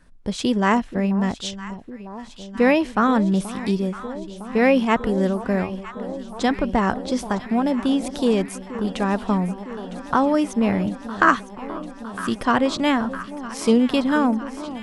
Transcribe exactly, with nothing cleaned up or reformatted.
but she laughed very much. Very fond, Missy Edith. Very happy little girl. Jump about just like one of these kids we drive home. Always merry. Ha! See cottage now. Soon get home.